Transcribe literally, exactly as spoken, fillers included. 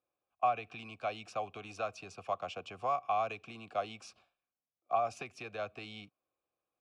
Are clinica X autorizație să facă așa ceva? Are clinica X a secție de A T I